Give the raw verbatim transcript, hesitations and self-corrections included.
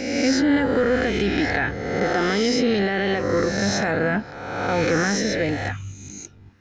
Es una coruja típica, de tamaño similar a la coruja sarda, aunque más esbelta.